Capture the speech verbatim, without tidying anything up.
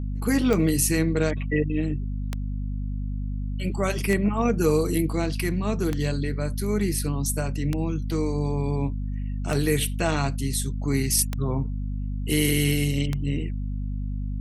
Quello mi sembra che in qualche modo, in qualche modo gli allevatori sono stati molto allertati su questo e